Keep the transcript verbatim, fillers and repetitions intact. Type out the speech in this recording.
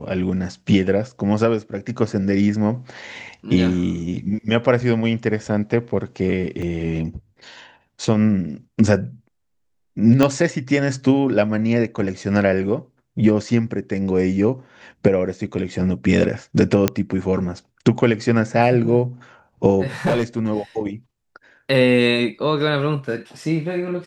algunas piedras. Como sabes, practico senderismo Ya. y me ha parecido muy interesante porque eh, son, o sea, no sé si tienes tú la manía de coleccionar algo. Yo siempre tengo ello, pero ahora estoy coleccionando piedras de todo tipo y formas. ¿Tú coleccionas algo o cuál es tu nuevo hobby? Eh, oh, qué buena pregunta. Sí, creo que